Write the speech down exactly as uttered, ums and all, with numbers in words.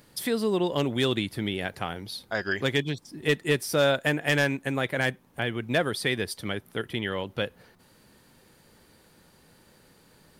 feels a little unwieldy to me at times. I agree. Like it just it it's uh and and and, and like and I I would never say this to my thirteen year old, but